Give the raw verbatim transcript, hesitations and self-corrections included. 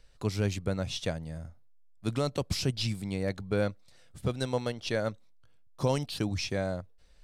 jako rzeźbę na ścianie. Wygląda to przedziwnie, jakby w pewnym momencie kończył się